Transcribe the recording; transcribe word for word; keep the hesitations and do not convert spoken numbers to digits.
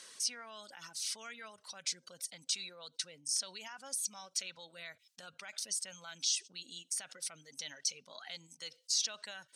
six-year-old, I have four-year-old quadruplets, and two-year-old twins. So we have a small table where the breakfast and lunch we eat separate from the dinner table. And the Shtoka